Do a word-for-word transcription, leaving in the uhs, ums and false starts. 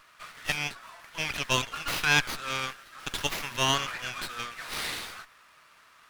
in unmittelbarem Umfeld äh, betroffen waren und äh,